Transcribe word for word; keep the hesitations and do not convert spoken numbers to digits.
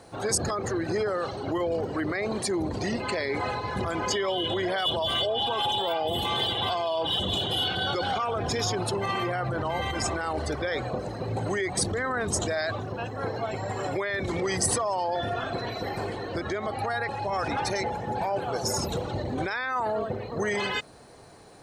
This country here will remain to decay until we have an overthrow of the politicians who we have in office now today. We experienced that when we saw the Democratic Party take office. Now we